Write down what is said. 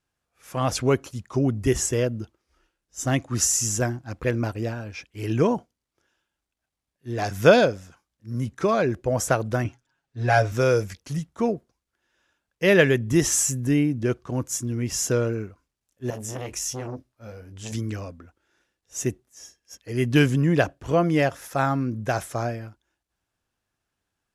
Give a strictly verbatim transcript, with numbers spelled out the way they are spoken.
François Clicquot décède cinq ou six ans après le mariage. Et là, la veuve, Nicole Ponsardin, la veuve Clicquot, elle, elle a décidé de continuer seule la direction euh, du vignoble. C'est, elle est devenue la première femme d'affaires